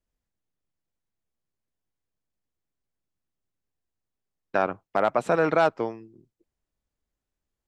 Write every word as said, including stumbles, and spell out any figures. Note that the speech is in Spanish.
Claro, para pasar el rato, un-